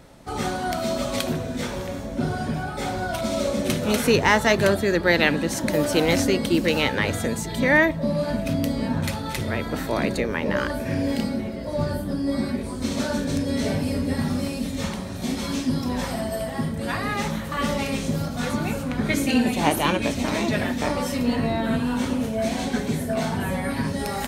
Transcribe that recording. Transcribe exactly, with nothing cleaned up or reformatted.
You see, as I go through the braid, I'm just continuously keeping it nice and secure right before I do my knot. Christine. Put your head down a bit. Nice to meet you.